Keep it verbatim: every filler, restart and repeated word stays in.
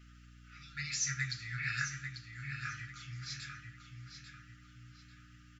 How many siblings do you have? Siblings do you have?